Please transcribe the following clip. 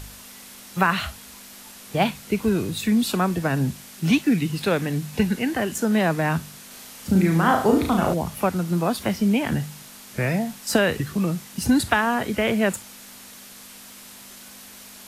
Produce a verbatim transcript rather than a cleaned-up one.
var, ja, det kunne jo synes, som om det var en ligegyldig historie, men den endte altid med at være, som vi var meget undrende over, for den var også fascinerende. Ja, ja. Så det kunne noget. Jeg synes bare i dag her,